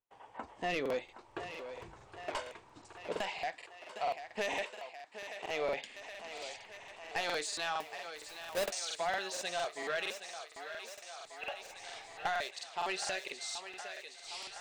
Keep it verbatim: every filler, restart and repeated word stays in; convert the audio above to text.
Anyway. Anyway. What the heck? Oh. Anyway. Anyway, so now, let's fire this thing up. You ready? Alright, how many seconds?